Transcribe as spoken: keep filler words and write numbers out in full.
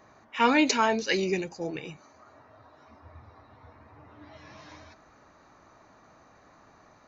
How many times are you gonna call me?